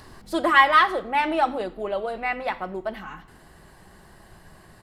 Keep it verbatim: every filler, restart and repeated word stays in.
สุดท้ายล่าสุดแม่ไม่ยอมคุยกับกูแล้วเว้ยแม่ไม่อยากรับรู้ปัญหา